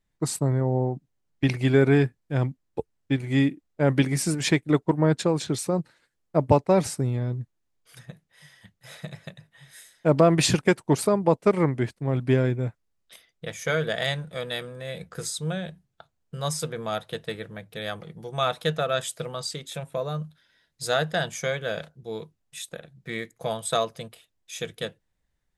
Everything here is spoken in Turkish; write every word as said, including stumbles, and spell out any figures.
Haklısın, hani o bilgileri yani b- bilgi yani bilgisiz bir şekilde kurmaya çalışırsan ya batarsın yani. Ya ben bir şirket kursam batırırım büyük ihtimal bir ayda. Ya şöyle, en önemli kısmı nasıl bir markete girmek gerekiyor. Yani bu market araştırması için falan zaten şöyle, bu işte büyük consulting şirket